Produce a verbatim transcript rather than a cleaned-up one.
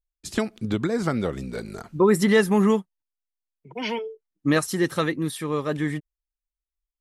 Question de Blaise van der Linden. Boris Diliès, bonjour. Bonjour. Merci d'être avec nous sur Radio Judaïsme.